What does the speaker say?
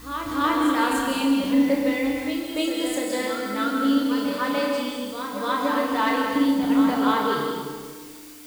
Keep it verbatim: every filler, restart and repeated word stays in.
मेघालय जी वाहिद तारीख़ी ढंढ आहे।